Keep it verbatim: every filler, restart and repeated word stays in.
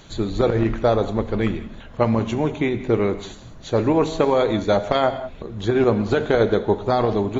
زره هکتار ځمکه نه وي. په مجموع کې تر څلور سوه اضافه جریبه مځکه د کوکنارو د وجود